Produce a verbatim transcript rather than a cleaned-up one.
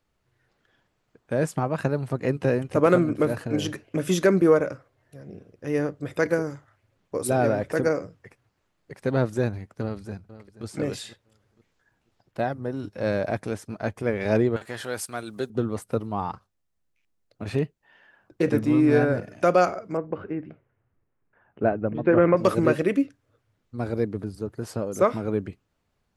لا اسمع بقى، خليها مفاجأة، انت انت طب انا تخمن في مف... مش الاخر. ج... مفيش جنبي ورقة، يعني هي اك- محتاجة، بقص- لا يعني لا اكتب، محتاجة. اك- اكتبها في ذهنك، اكتبها في ذهنك. بص يا باشا، ماشي. تعمل آه، أكلة اسم أكلة غريبة كده شوية، اسمها البيض بالبسطرمة. ماشي. ايه ده؟ المهم دي آه، يعني. تبع مطبخ ايه دي؟ لا ده مش تقريبا مطبخ المطبخ مغربي. المغربي؟ مغربي بالظبط، لسه هقولك صح. مغربي.